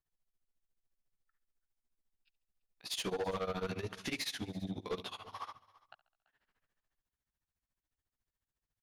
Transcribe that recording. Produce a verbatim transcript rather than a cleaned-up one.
Sur euh, Netflix ou autre?